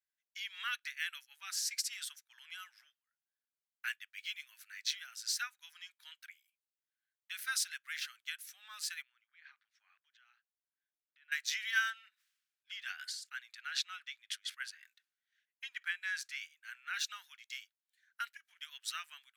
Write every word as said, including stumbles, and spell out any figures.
It marked the end of over sixty years of colonial rule and the beginning of Nigeria as a self-governing country. The first celebration get formal ceremony wey happen for Abuja. The Nigerian leaders and international dignitaries present. Independence Day and national holiday, and people dey observe am with